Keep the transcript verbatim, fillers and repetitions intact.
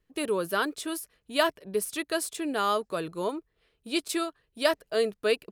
تہِ روزان چھُس یَتھ ڈِسٹرکٹس چھُ ناو کۄلگوم یہِ چھُ یَتھ أنٛدۍ پٔکۍ۔